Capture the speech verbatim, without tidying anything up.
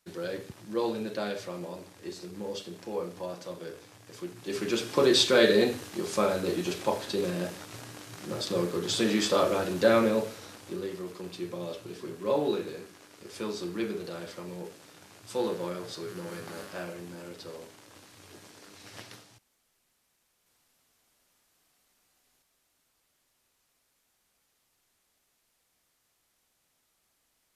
Break. Rolling the diaphragm on is the most important part of it. If we, if we just put it straight in, you'll find that you're just pocketing air, and that's no good. As soon as you start riding downhill, your lever will come to your bars, but if we roll it in, it fills the rib of the diaphragm up, full of oil, so there's no air in there at all.